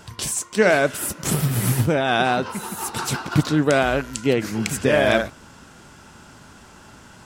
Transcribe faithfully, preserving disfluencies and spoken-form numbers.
Scripts. Step.